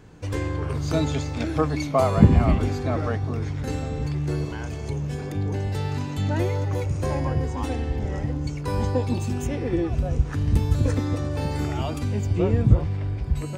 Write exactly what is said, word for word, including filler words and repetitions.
The sun's just in the perfect spot right now, but it's gonna break loose. Dude, like, it's beautiful.